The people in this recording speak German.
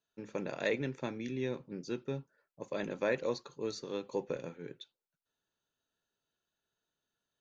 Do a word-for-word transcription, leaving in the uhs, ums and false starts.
von der eigenen Familie und Sippe auf eine weitaus größere Gruppe erhöht.